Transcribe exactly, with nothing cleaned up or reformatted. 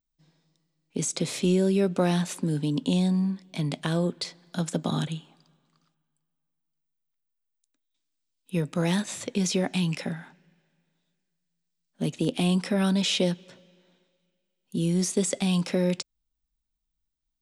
is to feel your breath moving in and out of the body. Your breath is your anchor. Like the anchor on a ship, use this anchor to